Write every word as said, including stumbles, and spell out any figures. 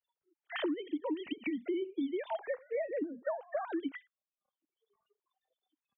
Avec les difficultés, il est remplacé avec Dante.